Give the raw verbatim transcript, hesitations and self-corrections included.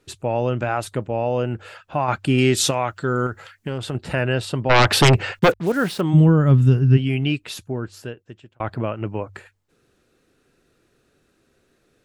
baseball and basketball and hockey, soccer, you know, some tennis, some boxing. But what are some more of the, the unique sports that, that you talk about in the book?